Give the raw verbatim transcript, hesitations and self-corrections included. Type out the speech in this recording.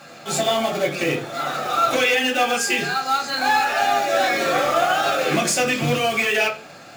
सलामत रखे कोई एने दा वसी मकसद ही पूरा हो गया यार।